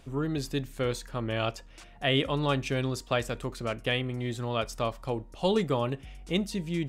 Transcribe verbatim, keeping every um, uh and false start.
rumors did first come out. A online journalist place that talks about gaming news and all that stuff called Polygon interviewed